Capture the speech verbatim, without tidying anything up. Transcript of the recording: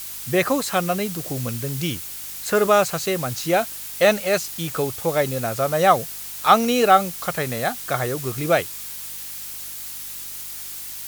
बेखौ सान्नानै दुखु मोनदों दि सोरबा सासे मानसिया एन एस इ खौ थगायनो नाजानायाव आंनि रां खाथायनाया गाहायाव गोग्लैबाय।